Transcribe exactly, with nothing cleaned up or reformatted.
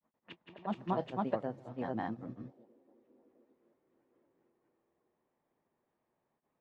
Much later, Stephen.